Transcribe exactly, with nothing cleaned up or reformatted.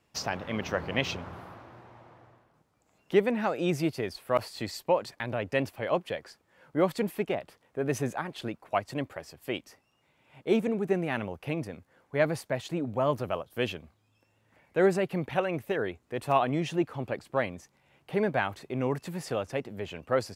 standard image recognition. Given how easy it is for us to spot and identify objects, we often forget that this is actually quite an impressive feat. Even within the animal kingdom, we have especially well-developed vision. There is a compelling theory that our unusually complex brains came about in order to facilitate vision processing.